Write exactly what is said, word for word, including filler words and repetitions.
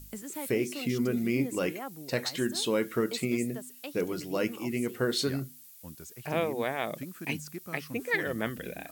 fake human meat, like textured soy protein that was like eating a person. Oh, wow. I, I think I remember that.